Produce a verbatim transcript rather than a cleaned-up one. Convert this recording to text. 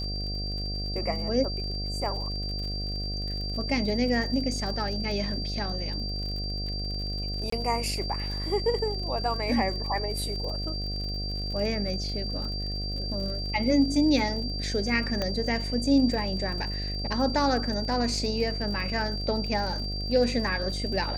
就感觉特别向往。我感觉那个那个小岛应该也很漂亮。应该是吧。我倒没还还没去过。我也没去过。嗯，反正今年暑假可能就在附近转一转吧，然后到了可能到了十一月份，马上冬天了，又是哪儿都去不了了，